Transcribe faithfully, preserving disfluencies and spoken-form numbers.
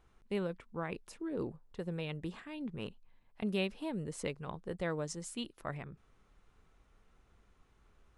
They looked right through to the man behind me and gave him the signal that there was a seat for him.